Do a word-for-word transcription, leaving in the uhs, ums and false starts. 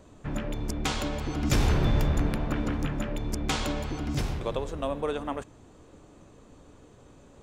গত বছর নভেম্বরে যখন আমরা